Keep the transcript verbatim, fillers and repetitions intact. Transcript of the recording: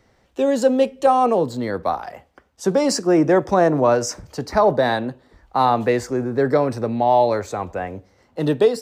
There is a McDonald's nearby. So basically, their plan was to tell Ben, um, basically, that they're going to the mall or something, and to basically